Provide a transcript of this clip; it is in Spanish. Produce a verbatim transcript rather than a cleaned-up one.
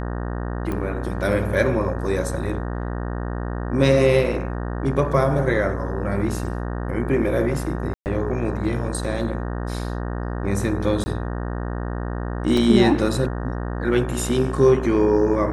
Y bueno, yo estaba enfermo, no podía salir. Me, Mi papá me regaló una bici. Fue mi primera bici, tenía yo como diez once años en ese entonces. Y ¿Ya? entonces el veinticinco yo